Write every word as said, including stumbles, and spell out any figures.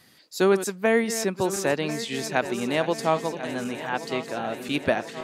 So it's a very simple settings. You just have the enable toggle and then the haptic uh, feedback.